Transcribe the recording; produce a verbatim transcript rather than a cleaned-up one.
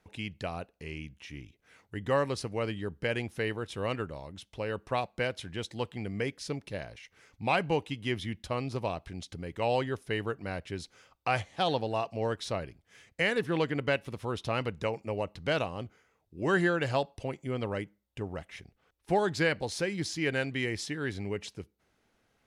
bookie dot a g. Regardless of whether you're betting favorites or underdogs, player prop bets, or just looking to make some cash, MyBookie gives you tons of options to make all your favorite matches a hell of a lot more exciting. And if you're looking to bet for the first time but don't know what to bet on, we're here to help point you in the right direction. For example, say you see an N B A series in which the